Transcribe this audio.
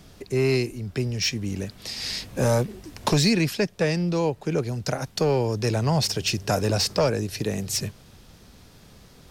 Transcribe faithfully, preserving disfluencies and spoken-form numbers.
e impegno civile, eh, così riflettendo quello che è un tratto della nostra città, della storia di Firenze.